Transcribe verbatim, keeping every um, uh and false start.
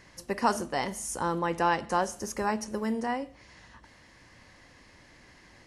Because of this, uh, my diet does just go out of the window.